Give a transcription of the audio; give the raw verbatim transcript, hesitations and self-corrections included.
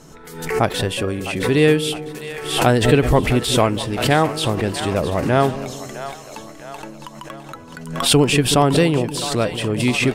access your YouTube videos, and it's going to prompt you to sign into the account, so I'm going to do that right now. So once you've signed in, you want to select your YouTube